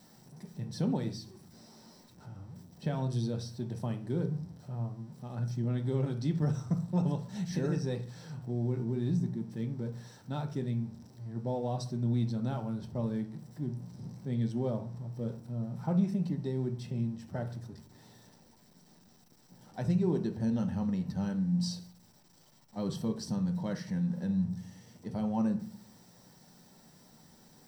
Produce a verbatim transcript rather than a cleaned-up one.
in some ways, uh, challenges us to define good. Um, uh, if you want to go on a deeper level, sure. say, well, what, what is the good thing? But not getting your ball lost in the weeds on that one is probably a good thing as well. But uh, how do you think your day would change practically? I think it would depend on how many times I was focused on the question, and if I wanted,